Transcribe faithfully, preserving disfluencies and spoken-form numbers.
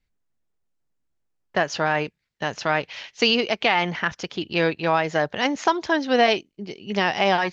That's right. That's right. So you again have to keep your your eyes open. And sometimes with a you know A I